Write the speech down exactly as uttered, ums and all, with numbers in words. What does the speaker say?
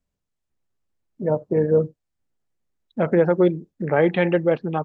या फिर या फिर ऐसा कोई राइट हैंडेड बैट्समैन